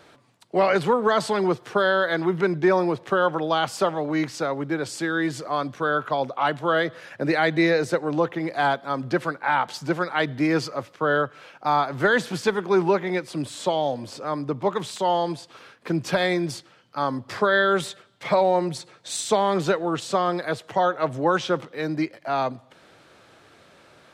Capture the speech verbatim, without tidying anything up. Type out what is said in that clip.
Well, as we're wrestling with prayer, and we've been dealing with prayer over the last several weeks, uh, we did a series on prayer called I Pray, and the idea is that we're looking at um, different apps, different ideas of prayer, uh, very specifically looking at some Psalms. Um, the book of Psalms contains um, prayers, poems, songs that were sung as part of worship in the uh,